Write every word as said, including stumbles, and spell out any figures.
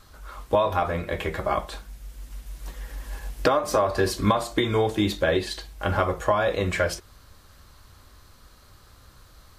while having a kickabout. Dance artists must be northeast based and have a prior interest